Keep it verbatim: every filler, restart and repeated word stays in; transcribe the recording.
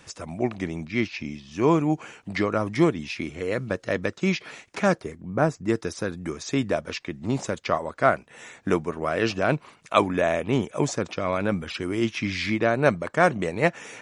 ئیستانبول گرنگیەکی زۆر و جۆراوجۆریشی هەیە، بە تایبەتیش کاتێک باس دێتە سەر دۆسەی دابەشکردنی سەرچاوەکان. لەو بڕوایەشدان ئەو لایەنەی ئەو سەرچاوانە بە شێوەیەکی ژیرانە بەکاربێنێ